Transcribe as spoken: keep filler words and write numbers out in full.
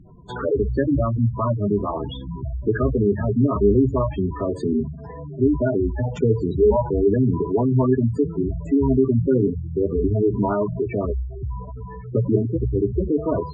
seven thousand five hundred dollars. The company has not released option pricing. These battery pack choices will offer a range of one hundred fifty, two hundred thirty, or three hundred miles per charge. But the anticipated simple price